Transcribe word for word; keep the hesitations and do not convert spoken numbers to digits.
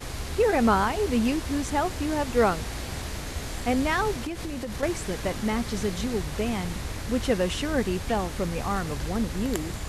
Here am I, the youth whose health you have drunk. And now give me the bracelet that matches a jeweled band, which of a surety fell from the arm of one of you.